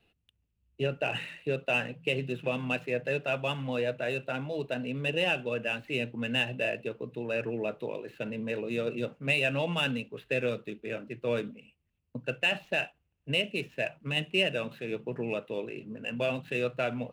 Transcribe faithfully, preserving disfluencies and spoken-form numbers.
jotain, jotain kehitysvammaisia tai jotain vammoja tai jotain muuta, niin me reagoidaan siihen, kun me nähdään, että joku tulee rullatuolissa, niin meillä on jo, jo meidän oma niin kuin stereotypiointi toimii. Mutta tässä netissä, mä en tiedä, onko se joku rullatuoli-ihminen, vai onko se jotain